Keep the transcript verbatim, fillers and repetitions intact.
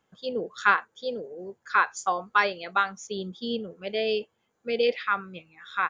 ที่หนูขาด ที่หนูขาดซ้อมไป อย่างเงี้ย บางซีนที่หนูไม่ได้ ไม่ได้ทำ อย่างเงี้ยค่ะ